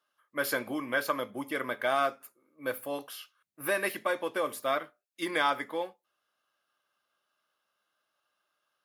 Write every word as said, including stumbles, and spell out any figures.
με Sengun μέσα, με Booker, με Cat, με Fox. Δεν έχει πάει ποτέ All-Star. Είναι άδικο.